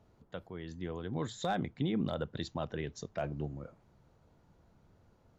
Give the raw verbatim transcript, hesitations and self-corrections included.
такое сделали. Может, сами к ним надо присмотреться, так думаю.